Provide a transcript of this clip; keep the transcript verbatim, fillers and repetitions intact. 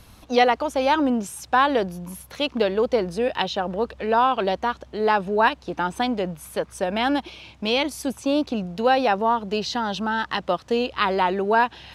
Il y a la conseillère municipale du district de l'Hôtel-Dieu à Sherbrooke, Laure Letarte-Lavoie, qui est enceinte de dix-sept semaines, mais elle soutient qu'il doit y avoir des changements apportés à la loi